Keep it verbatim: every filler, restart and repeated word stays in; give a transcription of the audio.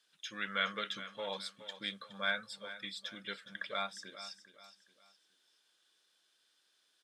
to remember to pause between commands of these two different classes.